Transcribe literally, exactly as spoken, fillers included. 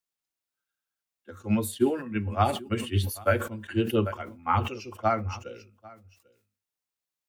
Der Kommission und dem Rat möchte ich zwei konkrete, pragmatische Fragen stellen.